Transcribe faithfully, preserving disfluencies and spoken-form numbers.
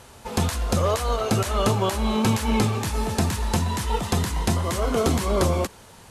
ஆரமம்